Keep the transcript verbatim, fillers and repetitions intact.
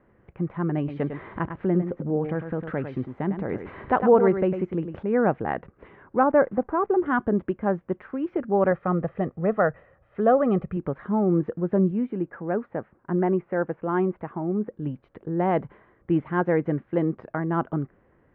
contamination at Flint's water filtration centres. That water is basically clear of lead. Rather, the problem happened because the treated water from the Flint River flowing into people's homes was unusually corrosive, and many service lines to homes leached lead. These hazards in Flint are not uncommon.